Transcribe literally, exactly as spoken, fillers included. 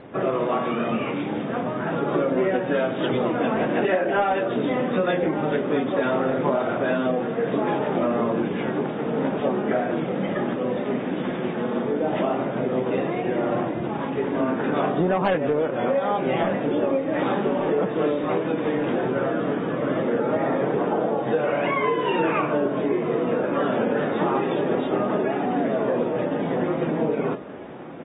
Yeah, no, it's just so they can put their cleats down and clock down. Um, some guys. Do you know how to do it? Yeah.